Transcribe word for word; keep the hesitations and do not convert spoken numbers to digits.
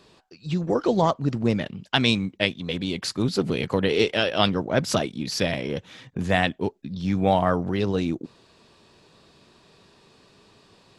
you work a lot with women. I mean, uh, maybe exclusively, according to, uh, on your website, you say that you are really